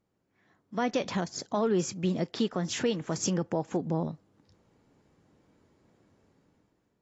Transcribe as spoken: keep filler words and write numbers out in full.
Budget has always been a key constraint for Singapore football.